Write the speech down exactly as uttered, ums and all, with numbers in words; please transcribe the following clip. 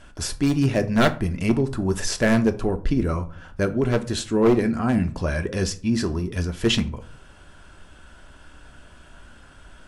The Speedy had not been able to withstand a torpedo that would have destroyed an ironclad as easily as a fishing boat.